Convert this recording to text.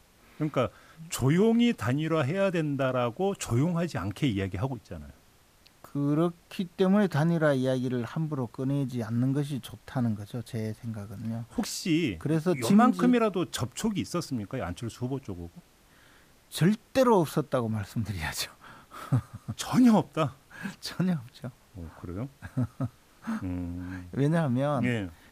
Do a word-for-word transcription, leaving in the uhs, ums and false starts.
그러니까 조용히 단일화해야 된다라고 조용하지 않게 이야기하고 있잖아요. 그렇기 때문에 단일화 이야기를 함부로 꺼내지 않는 것이 좋다는 거죠. 제 생각은요. 혹시 그래서 이만큼이라도 짐지... 접촉이 있었습니까? 안철수 후보 쪽하고? 절대로 없었다고 말씀드려야죠. 전혀 없다? 전혀 없죠. 어, 그래요? 음. 왜냐하면 예.